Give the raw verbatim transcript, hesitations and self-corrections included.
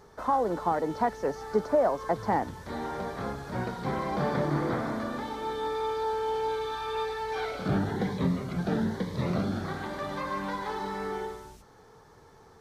calling card in Texas. Details at ten.